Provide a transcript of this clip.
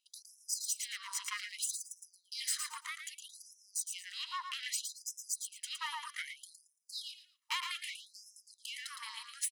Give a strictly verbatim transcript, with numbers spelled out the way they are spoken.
Stile musicale vestito. Il suo potente di scriveva e la scriveva ai poteri. N K. Il nome